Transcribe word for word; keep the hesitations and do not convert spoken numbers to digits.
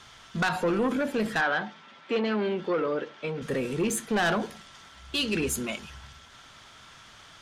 Bajo luz reflejada tiene un color entre gris claro y gris medio.